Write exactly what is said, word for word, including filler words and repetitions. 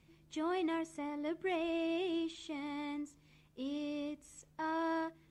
Join our celebrations. It's a